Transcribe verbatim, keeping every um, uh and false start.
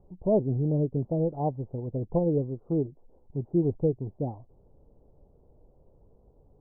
pleasant, he met a Confederate officer with a party of recruits, which he was taking south.